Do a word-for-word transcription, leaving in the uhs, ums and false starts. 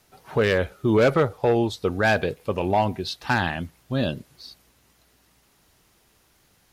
where whoever holds the rabbit for the longest time wins.